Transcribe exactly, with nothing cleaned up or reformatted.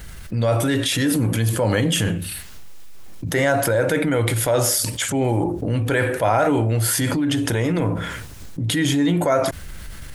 No atletismo, principalmente, tem atleta que, meu, que faz, tipo, um preparo, um ciclo de treino que gira em quatro